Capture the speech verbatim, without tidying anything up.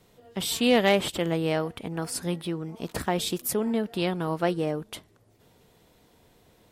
Aschia resta la glieud en nossa regiun e trai schizun neutier nova glieud.